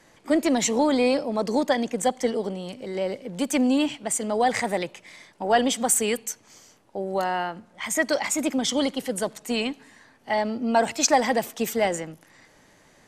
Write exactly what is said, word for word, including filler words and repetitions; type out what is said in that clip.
كنت مشغولة ومضغوطة انك تزبطي الأغنية، اللي بديتي منيح بس الموال خذلك، موال مش بسيط وحسيته حسيتك مشغولة كيف تزبطيه، ما رحتيش للهدف كيف لازم.